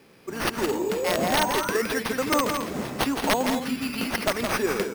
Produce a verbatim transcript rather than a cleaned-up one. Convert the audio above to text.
To the school and have adventure to the moon. Two all new D V Ds coming soon.